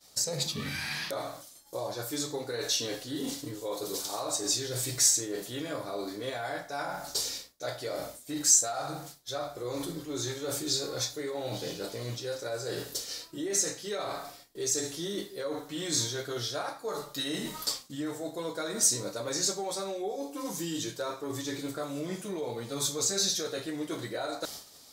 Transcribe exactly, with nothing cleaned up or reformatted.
certinho. Tá. Ó, já fiz o concretinho aqui em volta do ralo, vocês viram, já fixei aqui, né, o ralo linear, tá? Tá aqui, ó, fixado, já pronto, inclusive já fiz, acho que foi ontem, já tem um dia atrás aí. E esse aqui, ó, esse aqui é o piso, já que eu já cortei e eu vou colocar ali em cima, tá? Mas isso eu vou mostrar num outro vídeo, tá? Para o vídeo aqui não ficar muito longo. Então, se você assistiu até aqui, muito obrigado, tá?